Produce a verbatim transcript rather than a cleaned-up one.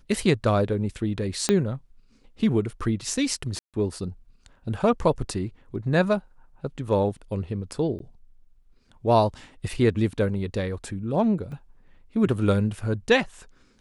If he had died only three days sooner, he would have predeceased Miss Wilson, and her property would never have devolved on him at all. While, if he had lived only a day or two longer, he would have learned of her death,